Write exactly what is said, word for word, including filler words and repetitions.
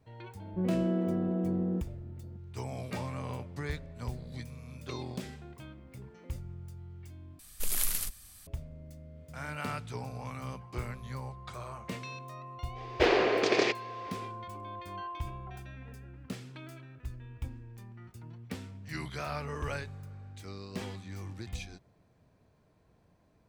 Don't wanna break no window, and I don't wanna burn your car. You got a right to all your riches.